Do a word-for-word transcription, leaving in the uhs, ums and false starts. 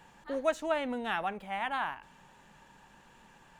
กูก็ช่วยมึงอ่ะวันแคสอ่ะ